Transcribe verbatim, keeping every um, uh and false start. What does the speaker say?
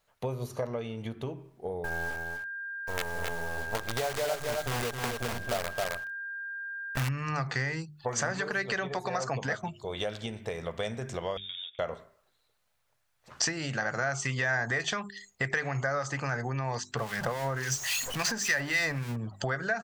Puedes buscarlo ahí en YouTube o... o porque ya, ya la ya, ya, implementada. Mm, ok. Porque ¿sabes? Yo creí que era un poco más complejo. Y alguien te lo vende, te lo va a vender caro. Sí, la verdad, sí, ya. De hecho, he preguntado así con algunos proveedores. No sé si ahí en Puebla